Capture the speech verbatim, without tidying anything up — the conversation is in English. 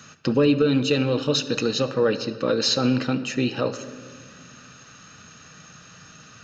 The Weyburn General Hospital is operated by the Sun Country Health.